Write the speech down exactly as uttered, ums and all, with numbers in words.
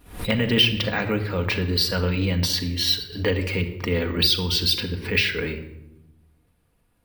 In addition to agriculture, the Saloenses dedicate their resources to the fishery.